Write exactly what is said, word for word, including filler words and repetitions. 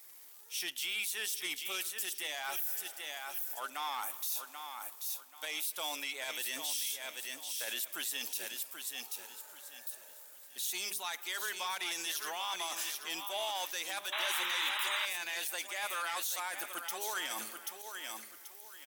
Should Jesus be put to death or not, based on the evidence that is presented? It seems like everybody in this drama involved, they have a designated plan as they gather outside the Praetorium.